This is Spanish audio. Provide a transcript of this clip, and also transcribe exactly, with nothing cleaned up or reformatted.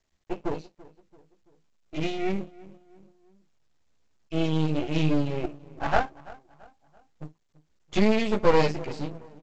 Y, y, y, ajá, sí, se podría decir que sí.